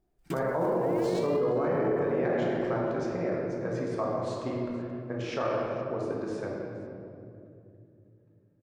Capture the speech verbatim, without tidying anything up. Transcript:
My uncle was so delighted that he actually clapped his hands as he saw how steep and sharp was the descent.